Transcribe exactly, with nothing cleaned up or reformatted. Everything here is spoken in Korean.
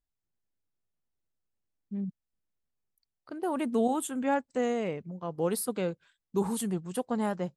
음. 근데 우리 노후 준비할 때 뭔가 머릿속에 노후 준비 무조건 해야 돼.